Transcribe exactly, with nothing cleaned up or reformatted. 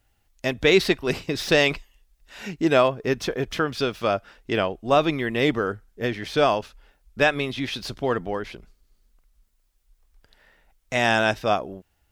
and basically is saying, you know, in, t- in terms of, uh, you know, loving your neighbor as yourself, that means you should support abortion. And I thought,